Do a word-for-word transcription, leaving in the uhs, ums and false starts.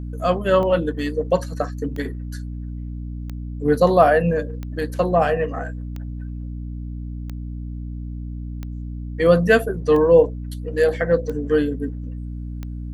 أبويا هو اللي بيظبطها تحت البيت، وبيطلع عيني بيطلع عيني معاه. بيوديها في الضرورات اللي هي الحاجة الضرورية جدا.